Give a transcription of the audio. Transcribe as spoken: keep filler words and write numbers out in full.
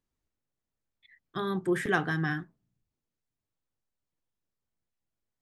嗯，不是老干妈。